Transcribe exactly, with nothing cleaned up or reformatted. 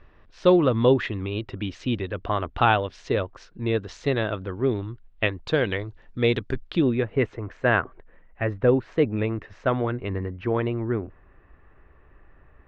Sola motioned me to be seated upon a pile of silks near the center of the room, and turning, made a peculiar hissing sound, as though signaling to someone in an adjoining room.